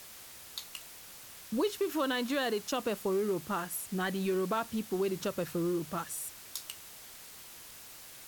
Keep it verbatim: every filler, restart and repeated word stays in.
Which people for Nigeria dey chop eforiro pass? Na the Yoruba people wey dey chop eforiro pass.